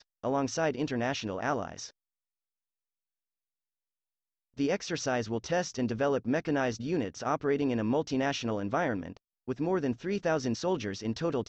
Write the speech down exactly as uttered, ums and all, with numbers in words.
alongside international allies. The exercise will test and develop mechanized units operating in a multinational environment, with more than three thousand soldiers in total.